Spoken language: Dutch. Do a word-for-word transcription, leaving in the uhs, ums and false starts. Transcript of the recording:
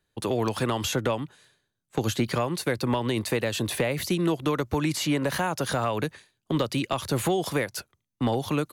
de oorlog in Amsterdam. Volgens die krant werd de man in tweeduizend vijftien nog door de politie in de gaten gehouden, omdat hij achtervolgd werd. Mogelijk